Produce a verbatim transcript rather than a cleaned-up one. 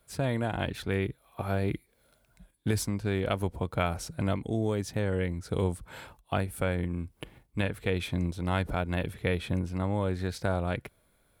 saying that, actually, I listen to other podcasts and I'm always hearing sort of iPhone notifications and iPad notifications, and I'm always just there like,